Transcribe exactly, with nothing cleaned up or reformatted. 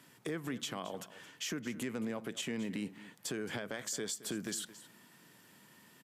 Every child should be given the opportunity to have access to this